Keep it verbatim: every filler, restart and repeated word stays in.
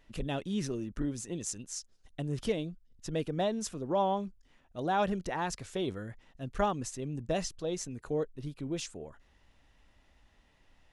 can now easily prove his innocence, and the king, to make amends for the wrong, allowed him to ask a favor and promised him the best place in the court that he could wish for.